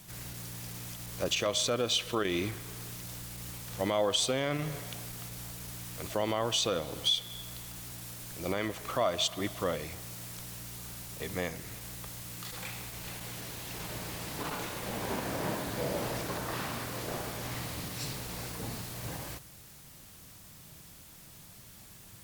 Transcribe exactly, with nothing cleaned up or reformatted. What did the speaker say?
that shall set us free from our sin and from ourselves. In the name of Christ we pray. Amen.